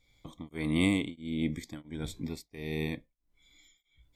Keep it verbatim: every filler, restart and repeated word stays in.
вдъхновение и бихте могли да, да сте